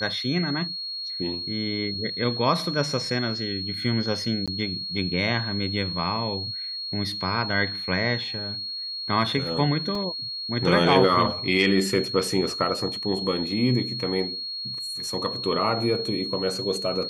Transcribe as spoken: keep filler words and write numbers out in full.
da China, né? Sim. E eu gosto dessas cenas de, de filmes assim de, de guerra medieval, com espada, arco e flecha. Então achei que ficou Ah, muito, muito não, é legal o filme. legal. E eles, tipo assim, os caras são tipo uns bandidos que também são capturados e, atu- e começa a gostar da